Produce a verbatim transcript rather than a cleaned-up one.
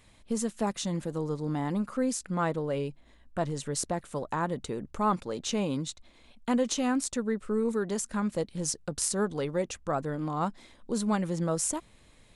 His affection for the little man increased mightily, but his respectful attitude promptly changed, and a chance to reprove or discomfit his absurdly rich brother-in-law was one of his most